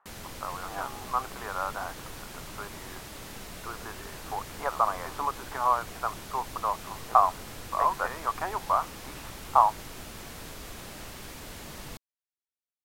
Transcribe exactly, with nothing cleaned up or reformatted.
och jag kan manipulera det här konceptet, så är det ju, då blir det ju svårt. Helt annan grej. Som att du ska ha ett bestämt språk på datorn. Ja, ja okej, okay, jag kan jobba. Ja.